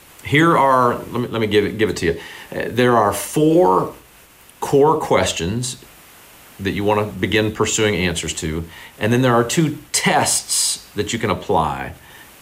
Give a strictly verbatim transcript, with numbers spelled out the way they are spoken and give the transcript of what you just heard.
Here are, let me, let me give it, give it to you. Uh, there are four core questions that you want to begin pursuing answers to, and then there are two tests that you can apply